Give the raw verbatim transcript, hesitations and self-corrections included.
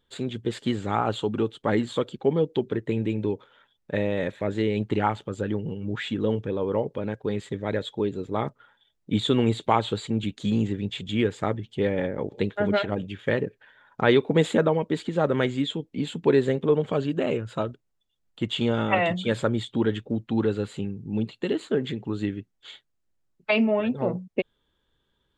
assim, de pesquisar sobre outros países, só que como eu tô pretendendo é, fazer, entre aspas, ali um mochilão pela Europa, né? Conhecer várias coisas lá. Isso num espaço assim de quinze, vinte dias, sabe? Que é o tempo que eu vou tirar Aham. ali de férias. Aí eu comecei a dar uma pesquisada, mas isso, isso, por exemplo, eu não fazia ideia, sabe? Que tinha, que É, tinha essa mistura de culturas assim, muito interessante, inclusive. tem Legal. muito.